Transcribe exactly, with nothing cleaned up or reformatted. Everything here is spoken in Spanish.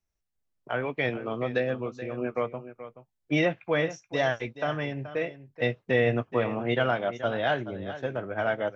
algo que no nos deje el bolsillo muy roto. Y después, directamente, este, nos podemos ir a la casa de alguien, no sé, tal vez a la casa